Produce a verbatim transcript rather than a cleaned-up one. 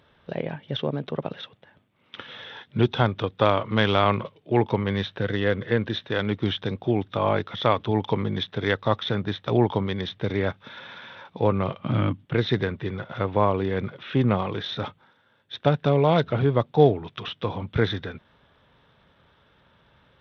ja, ja Suomen turvallisuuteen. Nythän tota, meillä on ulkoministerien entisten ja nykyisten kulta-aika. Sä oot ulkoministeri ja kaksi entistä ulkoministeriä on äh, presidentin vaalien finaalissa. Se taitaa olla aika hyvä koulutus tuohon presidentin.